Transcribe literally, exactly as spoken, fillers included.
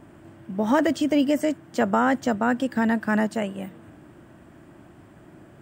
बहुत अच्छी तरीके से चबा चबा के खाना खाना चाहिए।